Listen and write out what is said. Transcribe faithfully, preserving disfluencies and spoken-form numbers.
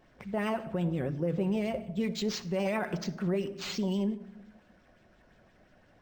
that when you're living it, you're just there. It's a great scene.